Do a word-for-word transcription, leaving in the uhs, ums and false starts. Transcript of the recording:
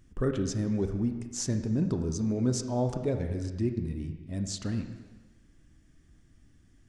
approaches him with weak sentimentalism will miss altogether his dignity and strength.